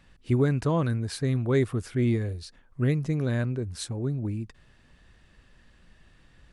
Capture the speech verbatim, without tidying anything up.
He went on in the same way for three years, renting land and sowing wheat.